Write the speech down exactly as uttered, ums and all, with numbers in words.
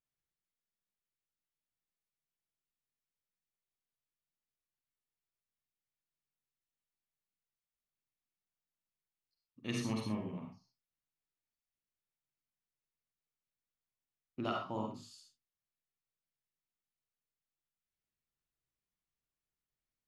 اسمه اسمه لا خالص.